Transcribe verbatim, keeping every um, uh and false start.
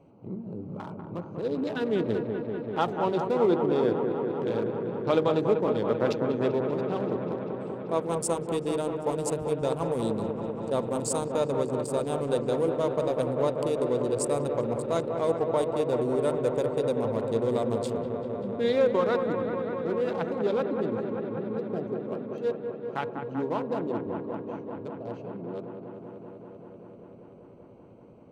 ما خیلی عمیقه. افغانستان رو بتونه طالبانیزه کنه و کشمیریزه بکنه تمام. په افغانستان کې د ایران پخواني سفیر دا هم ویلي چې افغانستان ته د وزیرستانیانو لېږدول به په دغه هېواد کې د وزیرستان د پرمختګ او په پای کې د ایران د کرښې د محوه کېدو لامل شي. به یه عبارت ببین اصلا ایالتی نمیشه میشه خط جیوان در میکنه